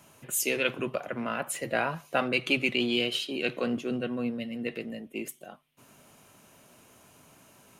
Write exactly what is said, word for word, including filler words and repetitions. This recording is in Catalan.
La direcció del grup armat serà també qui dirigeixi el conjunt del moviment independentista.